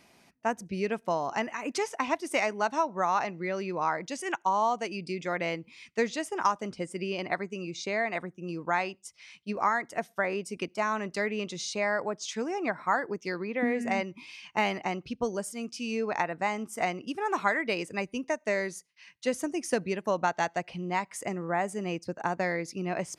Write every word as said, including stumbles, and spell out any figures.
That's beautiful. And I just, I have to say, I love how raw and real you are. Just in all that you do, Jordan, there's just an authenticity in everything you share and everything you write. You aren't afraid to get down and dirty and just share what's truly on your heart with your readers mm-hmm. and and and people listening to you at events and even on the harder days. And I think that there's just something so beautiful about that that connects and resonates with others, you know, especially